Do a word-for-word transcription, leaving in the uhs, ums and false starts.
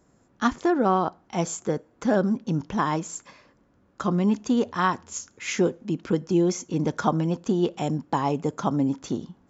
After all, as the term implies, community arts should be produced in the community and by the community.